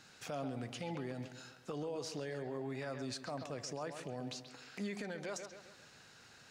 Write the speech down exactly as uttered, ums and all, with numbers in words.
found in the Cambrian, the lowest layer where we have these complex life forms. You can invest